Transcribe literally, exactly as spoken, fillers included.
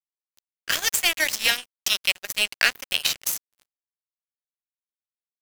Alexander's young deacon was named Athanasius.